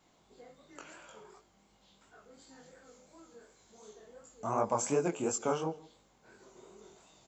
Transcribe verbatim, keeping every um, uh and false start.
а напоследок я скажу